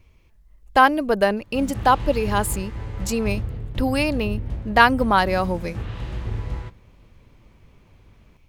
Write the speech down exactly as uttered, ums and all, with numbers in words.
ਤਨ-ਬਦਨ ਇੰਜ ਤਪ ਰਿਹਾ ਸੀ, ਜਿਵੇਂ ਠੂਏਂ ਨੇ ਡੰਗ ਮਾਰਿਆ ਹੋਵੇ.